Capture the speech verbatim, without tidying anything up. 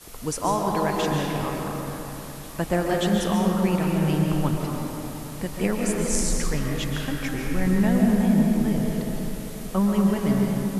was all the direction they could offer. But their legends all agreed on the main point, that there was this strange country where no men lived, only women